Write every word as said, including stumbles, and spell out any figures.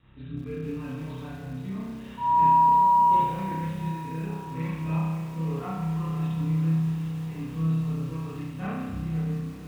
Es un verde, una hermosa canción. Pues también que tiene venta, colorado, todo disponible en todas las plataformas digitales.